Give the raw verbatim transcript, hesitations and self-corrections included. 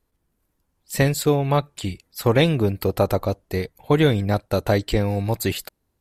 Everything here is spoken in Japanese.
戦争末期、ソ連軍と戦って捕虜になった体験を持つ人